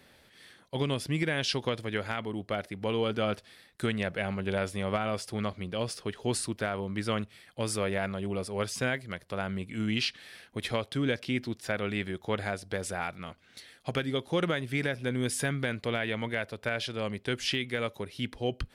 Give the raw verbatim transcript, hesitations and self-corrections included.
A gonosz migránsokat vagy a háborúpárti baloldalt könnyebb elmagyarázni a választónak, mint azt, hogy hosszú távon bizony azzal járna jól az ország, meg talán még ő is, hogyha a tőle két utcára lévő kórház bezárna. Ha pedig a kormány véletlenül szemben találja magát a társadalmi többséggel, akkor hip-hop,